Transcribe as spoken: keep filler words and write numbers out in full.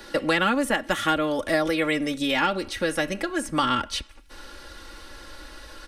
When I was at the huddle earlier in the year, which was, I think it was March,